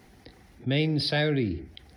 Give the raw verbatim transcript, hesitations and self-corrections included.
Main Saoirse.